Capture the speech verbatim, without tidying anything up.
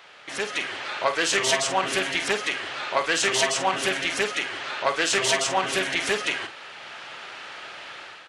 fifty, or visit six one fifty fifty, or visit six one fifty fifty, or visit six one fifty fifty.